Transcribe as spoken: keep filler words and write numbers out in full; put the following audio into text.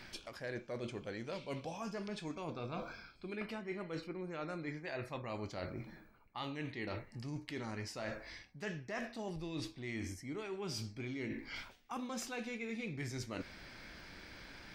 खैर इतना तो छोटा नहीं था, पर बहुत जब मैं छोटा होता था तो मैंने क्या देखा बचपन में, याद है हम देखते थे अल्फा ब्रावो चार्ली, आंगन टेढ़ा, धूप किनारे, साए, the depth of those place, you know, it was brilliant. अब मसला क्या है कि देखिए एक बिजनेसमैन